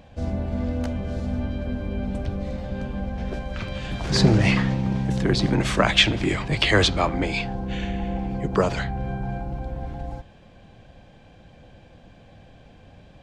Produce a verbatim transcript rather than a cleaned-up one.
Listen to me. If there's even a fraction of you that cares about me, your brother,